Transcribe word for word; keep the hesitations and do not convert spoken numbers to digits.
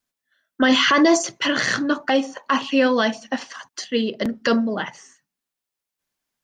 Mae hanes perchnogaeth a rheolaeth y ffatri yn gymhleth.